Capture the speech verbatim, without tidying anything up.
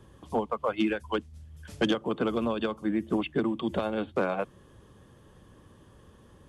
voltak a hírek, hogy, hogy gyakorlatilag a nagy akvizíciós körút után összeállt.